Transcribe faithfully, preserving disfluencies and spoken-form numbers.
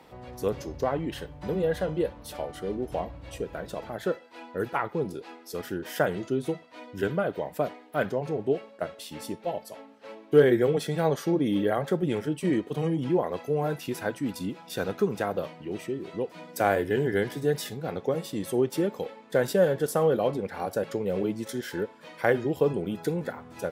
则主抓御审，能言善辩，巧舌如簧，却胆小怕事；而大棍子则是善于追踪，人脉广泛，暗桩众多，但脾气暴躁。对人物形象的梳理也让这部影视剧不同于以往的公安题材剧集，显得更加的有血有肉。在人与人之间情感的关系作为接口，展现这三位老警察在中年危机之时还如何努力挣扎，在